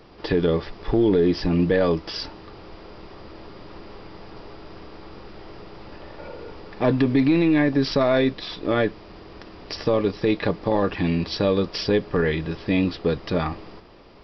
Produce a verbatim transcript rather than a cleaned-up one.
to the pulleys and belts. At the beginning I decided I thought to take apart and sell it separate the things, but uh,